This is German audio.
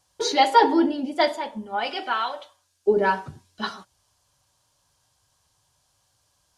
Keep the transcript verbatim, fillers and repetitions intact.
Schlösser wurden in dieser Zeit neu gebaut oder barock.